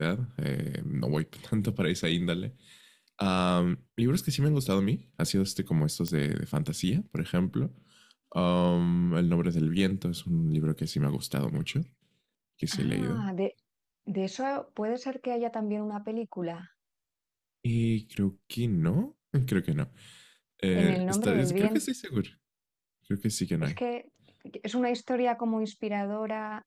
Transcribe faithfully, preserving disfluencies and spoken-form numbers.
Eh, no voy tanto para esa índole. Um, libros que sí me han gustado a mí han sido este, como estos de, de fantasía, por ejemplo. Um, El nombre del viento es un libro que sí me ha gustado mucho, que sí he leído. Ah, de, de eso puede ser que haya también una película. Y creo que no, creo que no. En Eh, el nombre está- del es- creo que viento. estoy seguro. Creo que sí que no Es hay. que es una historia como inspiradora